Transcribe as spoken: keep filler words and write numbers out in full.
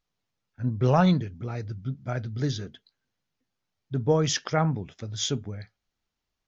and blinded by the, by the blizzard, the boy scrambled for the subway.